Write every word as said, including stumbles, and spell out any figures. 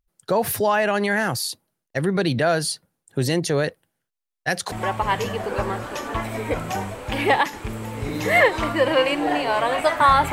Go fly it on your house. Everybody does. Who's into it? That's cool. Berapa hari gitu gak masuk. Ya. Literally nih orang suka